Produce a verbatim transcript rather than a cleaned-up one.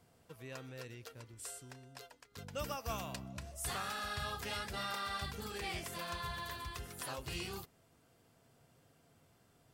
Salve América do Sul. No gogó. Salve a natureza. Salve o